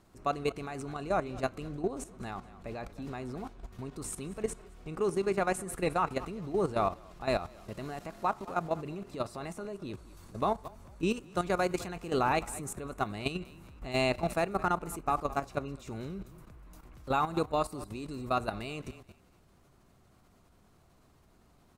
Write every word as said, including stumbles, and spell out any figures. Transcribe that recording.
Vocês podem ver, tem mais uma ali, ó. A gente já tem duas, né, ó. Vou pegar aqui mais uma. Muito simples. Inclusive, já vai se inscrever, ó. Já tem duas, ó. Aí, ó. Já temos até quatro abobrinhas aqui, ó. Só nessa daqui, tá bom? E, então já vai deixando aquele like, se inscreva também. É, confere meu canal principal, que é o Tática vinte e um. Lá onde eu posto os vídeos de vazamento.